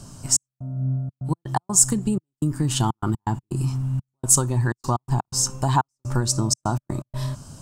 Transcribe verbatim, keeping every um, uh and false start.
What else could be making Krishan unhappy? Let's look at her twelfth house, the house of personal suffering.